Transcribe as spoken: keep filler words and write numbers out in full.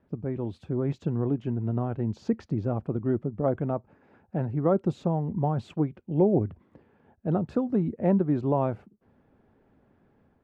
the Beatles to Eastern Religion in the nineteen sixties after the group had broken up, and he wrote the song My Sweet Lord. And until the end of his life,